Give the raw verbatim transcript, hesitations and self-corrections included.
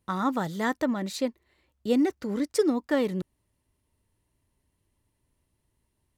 ആ വല്ലാത്ത മനുഷ്യൻ എന്നെ തുറിച്ചു നോക്കായിരുന്നു.